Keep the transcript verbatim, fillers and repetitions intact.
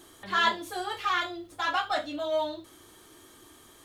ทันซื้อทันสตาร์บัคเปิดกี่โมง